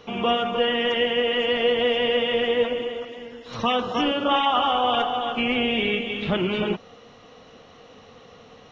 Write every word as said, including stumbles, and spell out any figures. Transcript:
बदे खजरात की ठंड